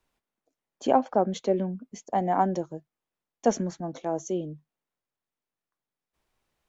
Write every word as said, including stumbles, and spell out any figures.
Die Aufgabenstellung ist eine andere, das muss man klar sehen.